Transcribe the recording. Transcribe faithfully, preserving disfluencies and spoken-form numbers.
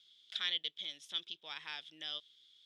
kind of depends. Some people I have no